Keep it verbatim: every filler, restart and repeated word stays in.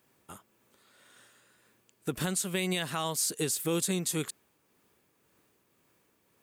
The Pennsylvania House is voting to